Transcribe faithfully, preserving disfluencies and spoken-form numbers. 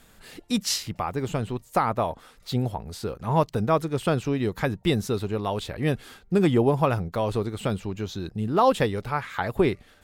一起把这个蒜酥炸到金黄色，然后等到这个蒜酥有开始变色的时候就捞起来，因为那个油温后来很高的时候，这个蒜酥就是你捞起来以后它还会